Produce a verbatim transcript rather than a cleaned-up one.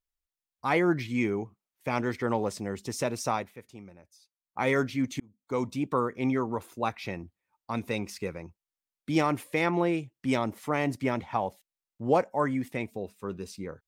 I urge you, Founders Journal listeners, to set aside fifteen minutes. I urge you to go deeper in your reflection on Thanksgiving. Beyond family, beyond friends, beyond health, what are you thankful for this year?